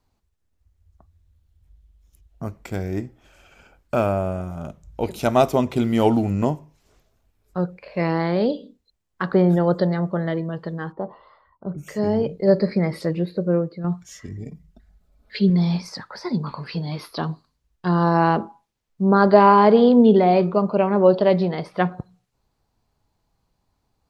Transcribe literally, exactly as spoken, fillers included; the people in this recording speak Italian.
Ok. Eh, ho chiamato anche il mio alunno. Ok. Ah, quindi di nuovo torniamo con la rima alternata. Ok, Sì, hai dato finestra, giusto per ultimo? sì. Finestra, cosa rima con finestra? Ah, magari mi leggo ancora una volta la ginestra.